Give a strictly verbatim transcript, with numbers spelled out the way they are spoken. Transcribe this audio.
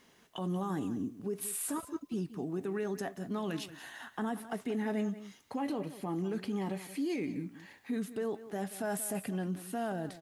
online with some people with a real depth of knowledge. And I've, I've been having quite a lot of fun looking at a few who've built their first, second and third